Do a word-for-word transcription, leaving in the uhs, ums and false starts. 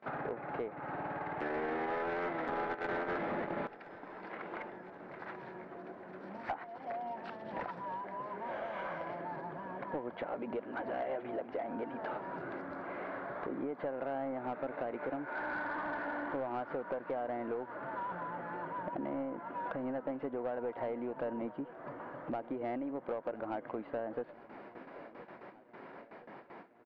Okay वो चाबी गिर ना जाए, अभी लग जाएंगे नहीं तो। तो ये चल रहा है यहाँ पर कार्यक्रम। तो वहाँ से उतर के आ रहे हैं लोग, यानी कहीं ना कहीं से जुगाड़ बैठाई ली उतरने की, बाकी है नहीं वो प्रॉपर घाट कोई सा ऐसा